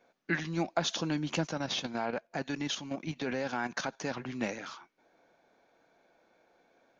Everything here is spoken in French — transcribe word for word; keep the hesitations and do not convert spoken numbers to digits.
L'Union astronomique internationale a donné son nom idolaire à un cratère lunaire.